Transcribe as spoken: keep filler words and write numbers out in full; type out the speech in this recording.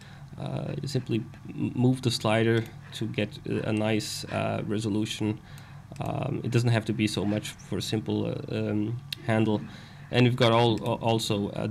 Uh, you simply move the slider to get a nice uh, resolution. Um, it doesn't have to be so much for a simple uh, um, handle. And we've got all, also uh,